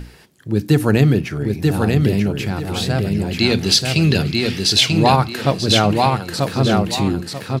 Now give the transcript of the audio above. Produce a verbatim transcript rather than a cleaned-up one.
with different imagery, with different imagery. Daniel chapter seven, the idea of this kingdom, idea of this, this rock cut without rock cut without to